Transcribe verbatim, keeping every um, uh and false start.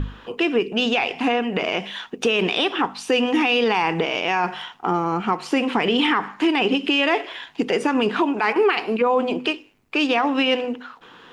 cái việc đi dạy thêm để chèn ép học sinh hay là để ờ, học sinh phải đi học thế này thế kia đấy, thì tại sao mình không đánh mạnh vô những cái cái giáo viên